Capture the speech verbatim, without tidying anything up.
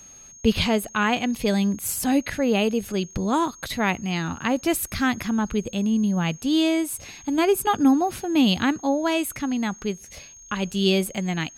because I am feeling so creatively blocked right now. I just can't come up with any new ideas, and that is not normal for me. I'm always coming up with ideas and then I